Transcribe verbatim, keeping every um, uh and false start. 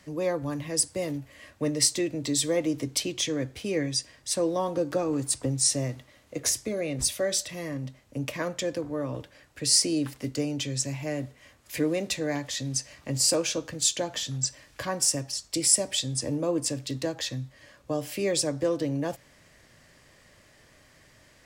Where one has been. When the student is ready, the teacher appears. So long ago it's been said. Experience firsthand, encounter the world, perceive the dangers ahead. Through interactions and social constructions, concepts, deceptions, and modes of deduction, while fears are building nothing.